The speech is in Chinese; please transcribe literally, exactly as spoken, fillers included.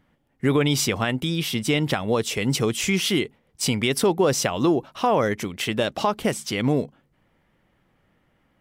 如果你喜欢第一时间掌握全球趋势，请别错过小鹿、浩尔主持的 Podcast 节目。